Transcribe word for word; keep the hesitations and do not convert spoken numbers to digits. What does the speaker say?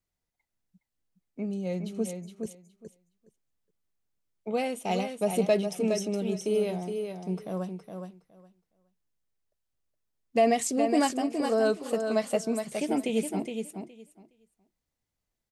Mais heu, du coup, c'est ouais, ça a l'air bah, c'est pas du tout nos sonorités, heu, donc heu, ouais. Bah, merci beaucoup Martin pour, heu, pour cette conversation, c'était très intéressant.